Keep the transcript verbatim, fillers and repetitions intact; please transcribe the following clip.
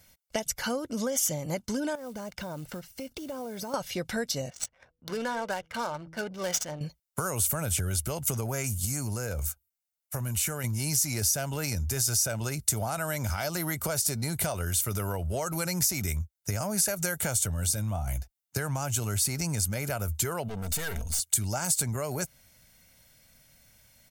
That's code LISTEN at Blue Nile dot com for fifty dollars off your purchase. Blue Nile dot com, code LISTEN. Burrow's furniture is built for the way you live. From ensuring easy assembly and disassembly to honoring highly requested new colors for their award-winning seating, they always have their customers in mind. Their modular seating is made out of durable materials to last and grow with